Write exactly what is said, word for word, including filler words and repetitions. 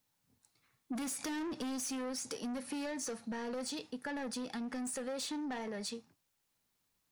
This term is used in the fields of biology, ecology, and conservation biology.